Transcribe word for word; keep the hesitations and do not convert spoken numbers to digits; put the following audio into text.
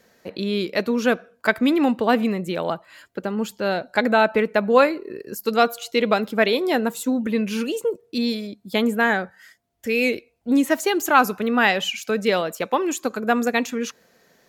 И это уже как минимум половина дела, потому что когда перед тобой сто двадцать четыре банки варенья на всю, блин, жизнь, и, я не знаю, ты не совсем сразу понимаешь, что делать. Я помню, что когда мы заканчивали школу,